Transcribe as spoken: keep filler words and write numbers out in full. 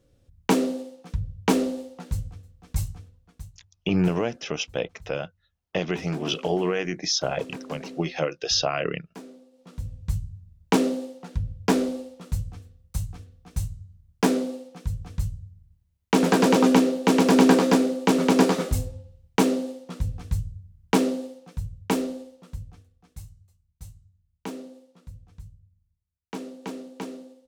In retrospect, uh, everything was already decided when we heard the siren.